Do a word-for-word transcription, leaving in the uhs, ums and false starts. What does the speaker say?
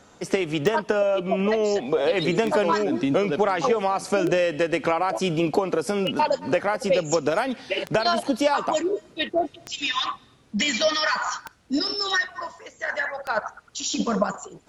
Este evident, nu, evident că nu încurajăm astfel de, de declarații, din contră, sunt declarații de bădărani, dar discuția e alta. Pe domnul Simion dezonorați, nu numai profesia de avocat, ci și bărbații.